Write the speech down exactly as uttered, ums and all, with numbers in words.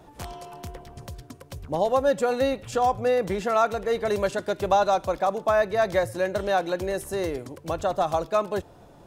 महोबा में jewellery shop में भीषण आग लग गई। कड़ी मशक्कत के बाद आग पर काबू पाया गया। गैस सिलेंडर में आग लगने से मचा था हड़कंप।